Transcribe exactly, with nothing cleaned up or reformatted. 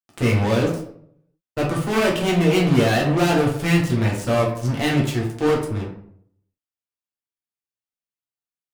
thing was. But before I came to India, I'd rather fancied myself as an amateur sportsman.